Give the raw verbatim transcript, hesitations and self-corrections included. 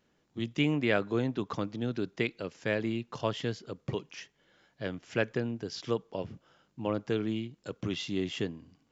We think they are going to continue to take a fairly cautious approach and flatten the slope of monetary appreciation